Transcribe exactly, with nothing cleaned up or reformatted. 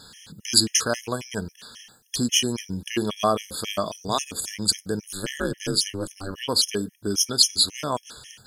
busy traveling and teaching and doing a lot of uh, a lot of things. I've been very busy with my real estate business as well.